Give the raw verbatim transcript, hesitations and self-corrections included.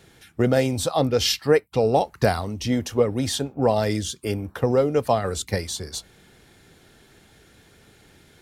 remains under strict lockdown due to a recent rise in coronavirus cases.